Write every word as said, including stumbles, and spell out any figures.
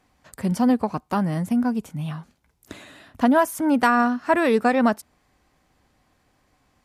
괜찮을 것 같다는 생각이 드네요. 다녀왔습니다. 하루 일과를 마치